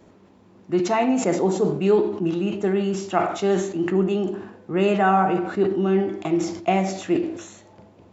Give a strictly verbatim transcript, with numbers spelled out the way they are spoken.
the Chinese has also built military structures including radar equipment and airstrips